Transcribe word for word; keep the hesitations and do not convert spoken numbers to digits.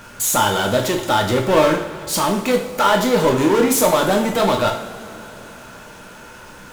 सालादाचें ताजेपण सामकें ताजे हवेवरी समाधान दिता म्हाका.